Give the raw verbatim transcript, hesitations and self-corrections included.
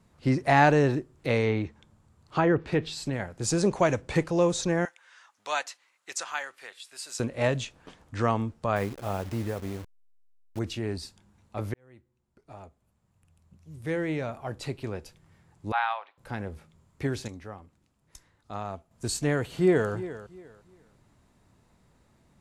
he added a higher pitch snare. This isn't quite a piccolo snare, but it's a higher pitch. This is an Edge drum by uh, D W, which is a very, uh, very uh, articulate, loud, kind of piercing drum. Uh, the snare here, here, here